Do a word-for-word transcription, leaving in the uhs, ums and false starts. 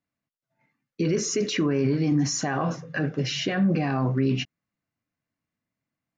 It is situated in the south of the Chiemgau region.